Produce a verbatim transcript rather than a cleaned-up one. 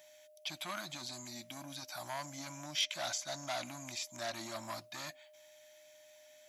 چطور اجازه میدی دو روز تمام یه موش که اصلا معلوم نیست نره یا ماده